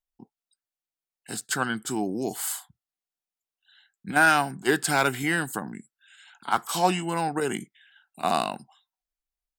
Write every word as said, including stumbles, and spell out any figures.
has turned into a wolf. Now they're tired of hearing from you. I call you when I'm ready. Um,